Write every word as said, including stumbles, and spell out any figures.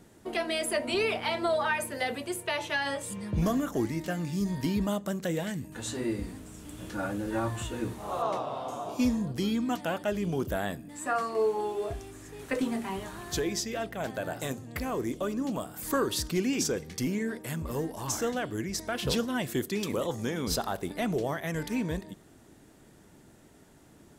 Kami sa Dear M O R Celebrity Specials. Mga kulitang hindi mapantayan. Kasi nag-aalala ako sa'yo. Hindi makakalimutan. So, pati na tayo. J C Alcantara and Caudy Oinuma. First kilig sa Dear M O R Celebrity Special. July fifteenth, twelve noon sa ating M O R Entertainment